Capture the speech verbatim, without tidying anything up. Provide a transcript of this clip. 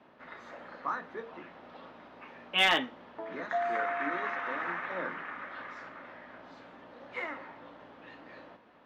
five fifty. N. Yes, there is an N.